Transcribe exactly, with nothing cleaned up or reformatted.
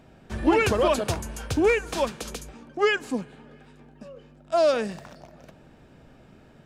Winford, Winford, Winford. Oi.